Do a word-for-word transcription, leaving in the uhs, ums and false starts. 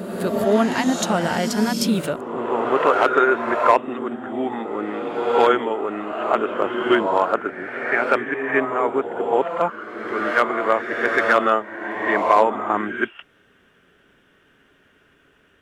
Für Krohn eine tolle Alternative. Unsere Mutter hatte es mit Garten und Blumen und Bäume und alles, was grün war, hatte sie. Sie hat am siebzehnten August Geburtstag und ich habe gesagt, ich hätte gerne den Baum am siebzehnten